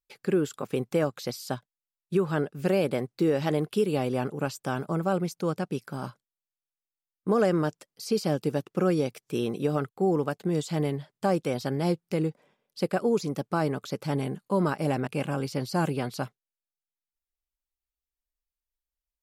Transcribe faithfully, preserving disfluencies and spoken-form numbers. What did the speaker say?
Kryuskofin teoksessa Juhan Vreden työ hänen kirjailijan urastaan on valmis tuota pikaa. Molemmat sisältyvät projektiin, johon kuuluvat myös hänen taiteensa näyttely sekä uusinta painokset hänen oma elämäkerrallisen sarjansa